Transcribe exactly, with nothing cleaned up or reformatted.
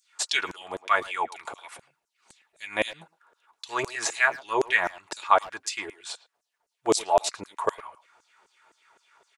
stood a moment by the open coffin, and then, pulling his hat low down to hide the tears, was lost in the crowd.